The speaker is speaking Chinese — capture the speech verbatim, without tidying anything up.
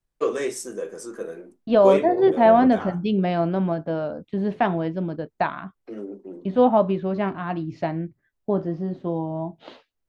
有类似的，可是可能有，规模没有但是台那么大。湾的肯定没有那么的，就是范围这么的大。嗯嗯，你说好比说像阿里山，或者是说